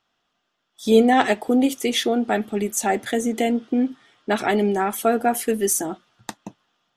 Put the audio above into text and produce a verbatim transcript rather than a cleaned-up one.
Jener erkundigt sich schon beim Polizeipräsidenten nach einem Nachfolger für Visser.